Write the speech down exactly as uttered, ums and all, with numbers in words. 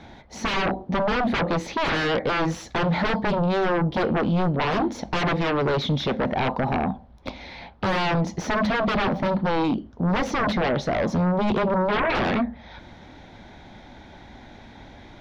So the main focus here is I'm helping you get what you want out of your relationship with alcohol. And sometimes I don't think we listen to ourselves and we ignore